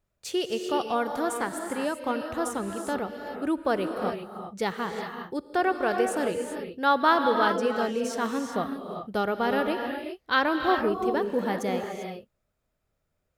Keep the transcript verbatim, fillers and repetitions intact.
ଛି ଏକ ଅର୍ଦ୍ଧଶାସ୍ତ୍ରୀୟ କଣ୍ଠ ସଙ୍ଗୀତର ରୂପରେଖ, ଯାହା ଉତ୍ତରପ୍ରଦେଶରେ ନବାବ ୱାଜିଦ୍ ଅଲି ଶାହଙ୍କ ଦରବାରରେ ଆରମ୍ଭ ହୋଇଥିବା କୁହାଯାଏ ।